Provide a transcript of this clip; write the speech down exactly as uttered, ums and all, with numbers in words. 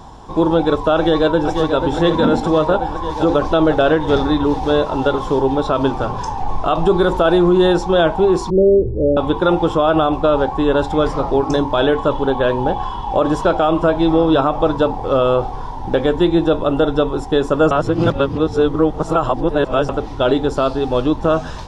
पूर्व में गिरफ्तार किया गया था, जिसमें अभिषेक अरेस्ट हुआ था, जो घटना में डायरेक्ट ज्वेलरी लूट में अंदर शोरूम में शामिल था। अब जो गिरफ्तारी हुई है इसमें आठवीं इसमें विक्रम कुशवाहा नाम का व्यक्ति अरेस्ट हुआ, जिसका कोड नेम पायलट था पूरे गैंग में, और जिसका काम था कि वो यहाँ पर जब डकैती की जब अंदर जब इसके सदस्य गाड़ी के साथ ये मौजूद था।